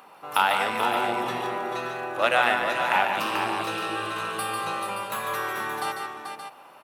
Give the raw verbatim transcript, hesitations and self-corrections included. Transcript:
I am old, but I am happy.